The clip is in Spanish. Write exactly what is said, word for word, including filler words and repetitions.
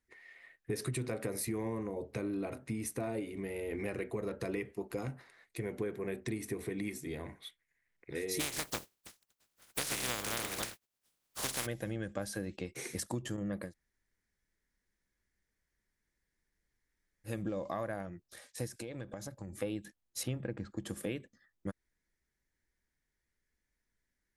escucho tal canción o tal artista y me, me recuerda a tal época que me puede poner triste o feliz, digamos. Sí, Eh, exacto. Eso iba a hablar igual. Justamente a mí me pasa de que escucho una canción. Por ejemplo, ahora, ¿sabes qué? Me pasa con Fade. Siempre que escucho Fade,